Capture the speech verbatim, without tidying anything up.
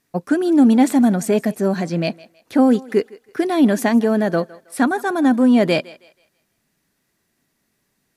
区民の皆様の生活をはじめ、教育、区内の産業など様々な分野で